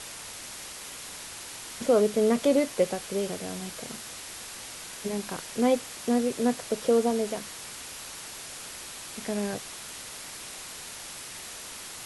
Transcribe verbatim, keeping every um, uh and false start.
そう別に泣けるって歌ってる映画ではないから。なんか泣い泣泣くと興ざめじゃん。だから